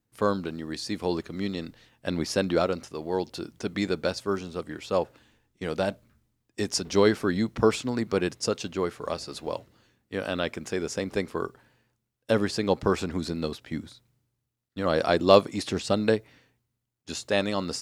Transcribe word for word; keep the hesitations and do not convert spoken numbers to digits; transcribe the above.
confirmed and you receive Holy Communion and we send you out into the world to, to be the best versions of yourself, you know, that it's a joy for you personally, but it's such a joy for us as well. You know, and I can say the same thing for every single person who's in those pews. You know, I, I love Easter Sunday, just standing on the